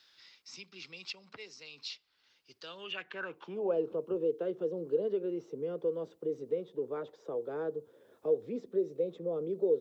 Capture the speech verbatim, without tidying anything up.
simplesmente é um presente. Então eu já quero aqui, Wellington, aproveitar e fazer um grande agradecimento ao nosso presidente do Vasco Salgado, ao vice-presidente, meu amigo